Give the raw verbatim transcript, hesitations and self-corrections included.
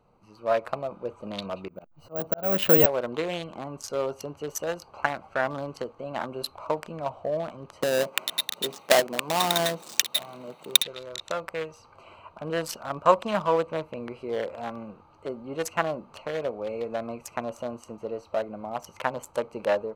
This is why I come up with the name I'll be back. So I thought I would show you what I'm doing, and so since it says plant firmly into the thing, I'm just poking a hole into this sphagnum moss, and if this will really focus, I'm just, I'm poking a hole with my finger here, and it, you just kind of tear it away. That makes kind of sense since it is sphagnum moss. It's kind of stuck together